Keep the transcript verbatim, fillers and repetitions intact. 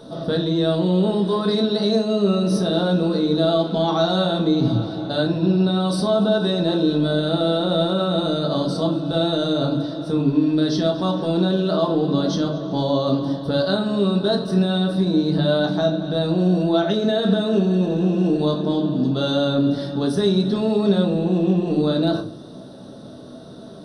فلينظر الإنسان إلى طعامه أنا صببنا الماء صبا ثم شققنا الأرض شقا فأنبتنا فيها حبا وعنبا وقضبا وزيتونا ونخلا